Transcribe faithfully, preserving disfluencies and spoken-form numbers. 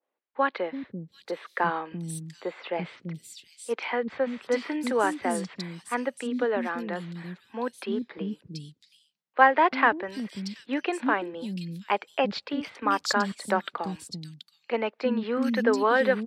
What if this calm, this rest, it helps us listen to ourselves and the people around us more deeply? While that happens, you can find me at h t smartcast dot com, connecting you to the world of